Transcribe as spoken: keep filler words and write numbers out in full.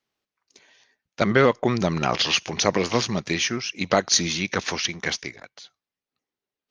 També va condemnar els responsables dels mateixos i va exigir que fossin castigats.